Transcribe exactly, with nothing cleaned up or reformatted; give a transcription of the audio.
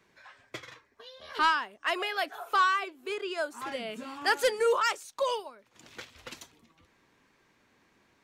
Hi, I made like five videos today. That's a new high score.